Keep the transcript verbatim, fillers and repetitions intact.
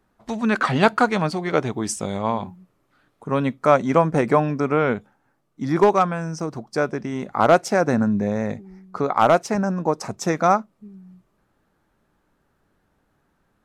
부분에 간략하게만 소개가 되고 있어요. 그러니까 이런 배경들을 읽어가면서 독자들이 알아채야 되는데 음. 그 알아채는 것 자체가 음.